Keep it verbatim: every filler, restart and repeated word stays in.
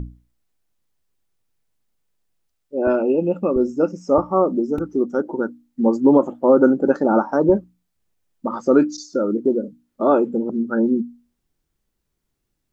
آه، ايام يخمة بالذات الصراحه، بالذات انتوا دفعتكم كانت مظلومه في الحوار ده، ان انت داخل على حاجه ما حصلتش قبل كده. اه انت متفاهمين.